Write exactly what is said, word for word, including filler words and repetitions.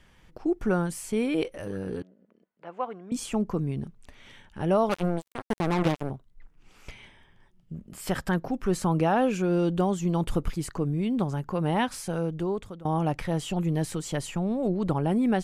Couple, c'est euh, d'avoir une mission commune. Alors, une mission, c'est un engagement. Certains couples s'engagent dans une entreprise commune, dans un commerce, d'autres dans la création d'une association ou dans l'animation